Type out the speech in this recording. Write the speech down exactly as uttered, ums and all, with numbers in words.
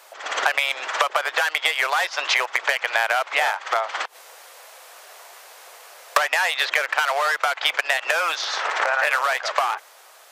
I mean, but by the time you get your license, you'll be picking that up, yeah. No. Right now, you just got to kind of worry about keeping that nose in the right spot.